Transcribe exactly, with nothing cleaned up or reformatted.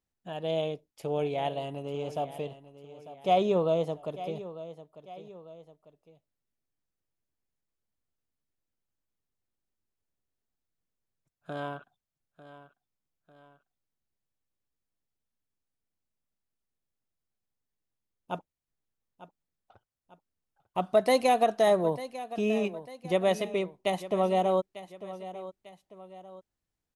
अरे छोड़ यार, रहने दे ये सब। फिर क्या ही होगा ये सब करके। हाँ। अब अब पता है क्या करता है वो, कि जब ऐसे पे टेस्ट वगैरह हो